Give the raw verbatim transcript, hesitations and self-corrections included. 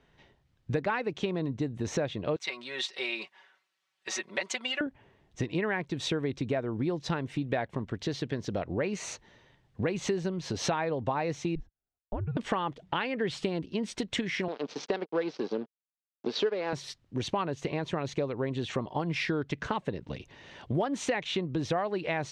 The guy that came in and did the session, Oteng, used a, is it Mentimeter? It's an interactive survey to gather real-time feedback from participants about race, racism, societal biases. Under the prompt, I understand institutional and systemic racism, the survey asked respondents to answer on a scale that ranges from unsure to confidently. One section bizarrely asked